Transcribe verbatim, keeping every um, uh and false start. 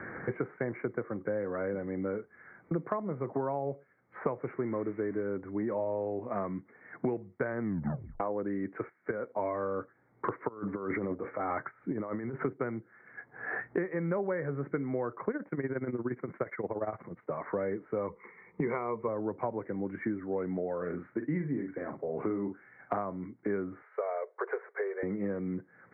It's just same shit, different day, right? I mean, the the problem is, like, we're all selfishly motivated. We all um, will bend reality to fit our preferred version of the facts. You know, I mean, this has been, in no way has this been more clear to me than in the recent sexual harassment stuff, right? So you have a Republican, we'll just use Roy Moore as the easy example, who um, is uh, participating in